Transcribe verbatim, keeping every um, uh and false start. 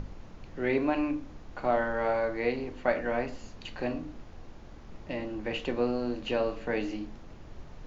Ramen Karaage Fried Rice Chicken and Vegetable Jalfrezi